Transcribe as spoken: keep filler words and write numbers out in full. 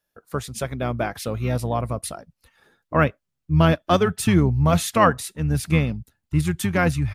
first and second down back, so he has a lot of upside. All right, my other two must-starts in this game. These are two guys you